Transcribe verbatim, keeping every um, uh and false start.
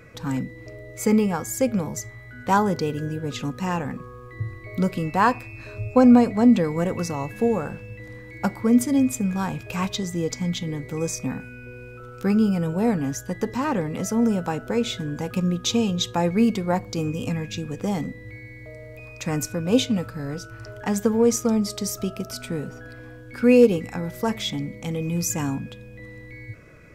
time, sending out signals validating the original pattern. Looking back, one might wonder what it was all for. A coincidence in life catches the attention of the listener, bringing an awareness that the pattern is only a vibration that can be changed by redirecting the energy within. Transformation occurs as the voice learns to speak its truth, creating a reflection and a new sound.